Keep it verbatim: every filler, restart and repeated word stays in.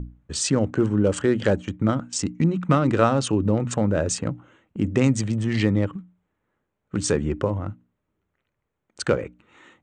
Si on peut vous l'offrir gratuitement, c'est uniquement grâce aux dons de fondations et d'individus généreux. Vous ne le saviez pas, hein? C'est correct.